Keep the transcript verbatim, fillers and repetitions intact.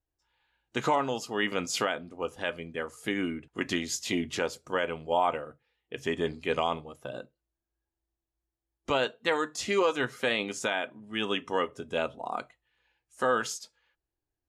The Cardinals were even threatened with having their food reduced to just bread and water if they didn't get on with it. But there were two other things that really broke the deadlock. First,